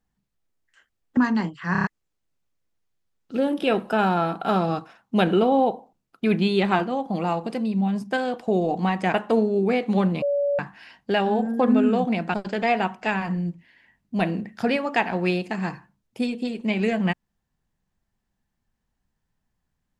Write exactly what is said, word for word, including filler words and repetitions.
มาไหนคะเรื่องเกี่ยวกับเอ่อเหมือนโลกอยู่ดีอะค่ะโลกของเราก็จะมีมอนสเตอร์โผล่ออกมาจากประตูเวทมนต์อย่างเงี้ยค่ะแล้วอืคนบนโลกเนี่ยมบางจะได้รับการเหมือนเขาเรียกว่าการอเวกอะค่ะที่ที่ในเรื่องนะ